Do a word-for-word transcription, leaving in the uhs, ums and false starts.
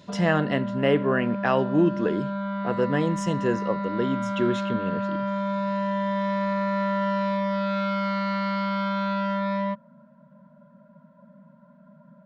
Town and neighbouring Alwoodley are the main centres of the Leeds Jewish community.